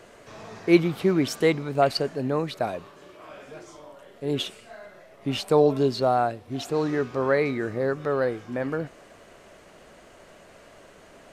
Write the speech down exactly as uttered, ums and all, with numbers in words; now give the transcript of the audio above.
eighty-two, he stayed with us at the nosedive. And he, he stole his, uh, he stole your beret, your hair beret, remember?